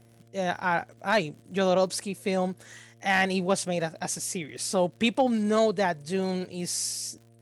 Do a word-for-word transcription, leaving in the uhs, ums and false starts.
uh, I Jodorowsky film, and it was made as, as a series. So people know that Dune is